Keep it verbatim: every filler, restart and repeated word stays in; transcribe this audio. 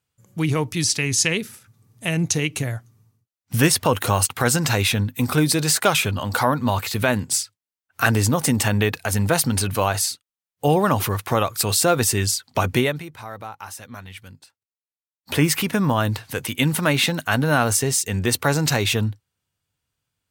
We hope you stay safe and take care. This podcast presentation includes a discussion on current market events and is not intended as investment advice or an offer of products or services by B N P Paribas Asset Management. Please keep in mind that the information and analysis in this presentation